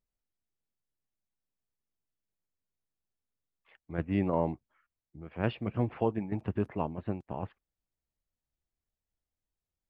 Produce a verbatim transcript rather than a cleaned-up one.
مدينة اه. ما فيهاش مكان فاضي ان انت تطلع مثلا تعسكر؟